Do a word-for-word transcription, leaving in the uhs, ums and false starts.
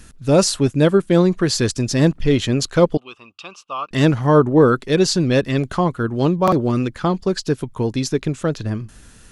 Thus, with never-failing persistence and patience coupled with intense thought and hard work, Edison met and conquered one by one the complex difficulties that confronted him.